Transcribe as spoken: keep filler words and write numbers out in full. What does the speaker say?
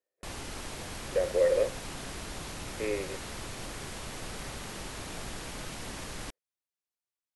De acuerdo. Mm.